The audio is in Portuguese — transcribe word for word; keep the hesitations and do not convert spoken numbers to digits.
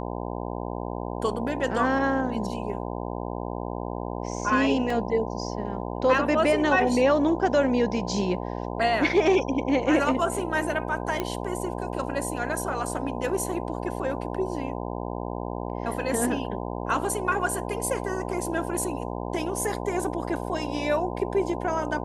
Todo bebê dorme ah. no dia. Sim, aí, meu Deus do céu. Todo bebê assim, não, mas... o meu nunca dormiu de dia. É. Mas ela falou assim, mas era pra estar específica aqui. Eu falei assim, olha só, ela só me deu isso aí porque foi eu que pedi. Eu falei assim, ela falou assim, mas você tem certeza que é isso mesmo? Eu falei assim, tenho certeza porque foi eu que pedi pra ela dar